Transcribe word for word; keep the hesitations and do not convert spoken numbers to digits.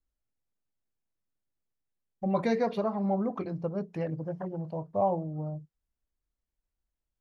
هم كده كده بصراحة هم مملوك الإنترنت، يعني فدي حاجة متوقعة و...